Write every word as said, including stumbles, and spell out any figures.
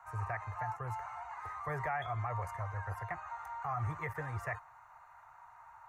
his attack and defense for this, for this guy. Um, my voice cut out there for a second. Um, he infinitely sec